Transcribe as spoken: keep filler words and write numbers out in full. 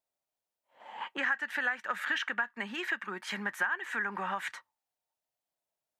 Ihr hattet vielleicht auf frisch gebackene Hefebrötchen mit Sahnefüllung gehofft.